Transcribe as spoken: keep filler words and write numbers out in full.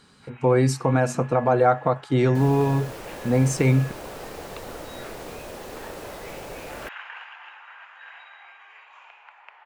Depois começa a trabalhar com aquilo, nem sempre